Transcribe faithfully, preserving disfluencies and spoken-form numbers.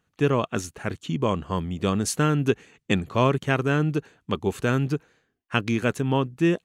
ده را از ترکیب آنها می دانستند، انکار کردند و گفتند حقیقت ماده